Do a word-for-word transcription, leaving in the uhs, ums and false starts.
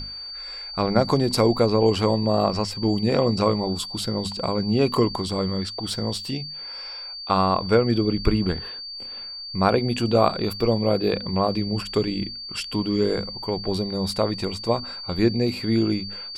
Ale nakoniec sa ukázalo, že on má za sebou nielen zaujímavú skúsenosť, ale niekoľko zaujímavých skúseností a veľmi dobrý príbeh. Marek Mičuda je v prvom rade mladý muž, ktorý študuje okolo pozemného staviteľstva a v jednej chvíli